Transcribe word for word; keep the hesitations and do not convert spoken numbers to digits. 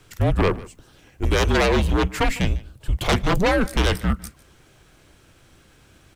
screwdrivers. And that allows the electrician to tighten the wire connector